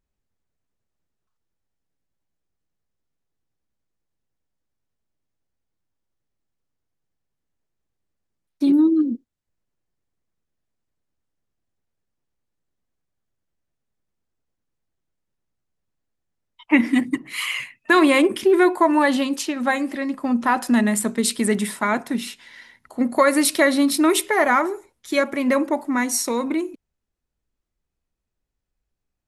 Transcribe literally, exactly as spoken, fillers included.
Sim, não, e é incrível como a gente vai entrando em contato, né, nessa pesquisa de fatos com coisas que a gente não esperava, que ia aprender um pouco mais sobre.